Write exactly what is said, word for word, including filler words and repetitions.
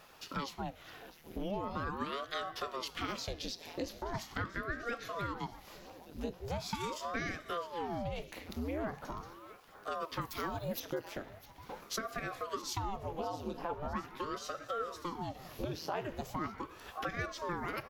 Warmer right into this passage is, is very remarkable. This is a unique miracle in the totality of Scripture. Sometimes we get so overwhelmed with how miraculous it is that we lose sight of the fact that God's miraculous.